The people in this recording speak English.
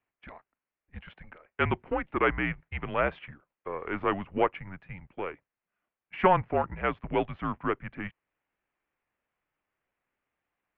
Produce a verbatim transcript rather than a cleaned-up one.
John. Interesting guy. And the point that I made even last year, uh, as I was watching the team play, Sean Thornton has the well-deserved reputation